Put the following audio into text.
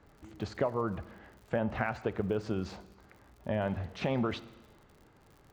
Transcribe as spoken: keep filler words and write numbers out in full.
discovered fantastic abysses and chambers